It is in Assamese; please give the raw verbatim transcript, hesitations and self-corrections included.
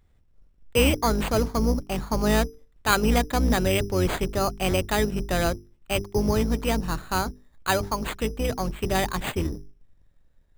এই অঞ্চলসমূহ এসময়ত তামিলাকাম নামেৰে পৰিচিত এলেকাৰ ভিতৰত এক উমৈহতীয়া ভাষা আৰু সংস্কৃতিৰ অংশীদাৰ আছিল।